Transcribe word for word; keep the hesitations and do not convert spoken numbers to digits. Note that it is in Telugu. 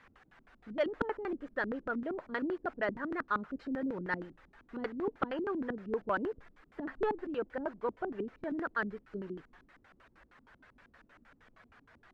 జలపాతానికి సమీపంలో అనేక ప్రధాన ఆకర్షణలు ఉన్నాయి మరియు పైన ఉన్న వ్యూ పాయింట్ సహ్యాద్రి యొక్క గొప్ప వీక్షణను అందిస్తుంది.